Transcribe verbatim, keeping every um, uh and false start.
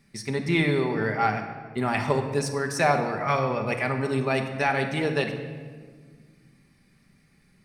he's gonna do, or uh, you know, I hope this works out, or oh, like I don't really like that idea that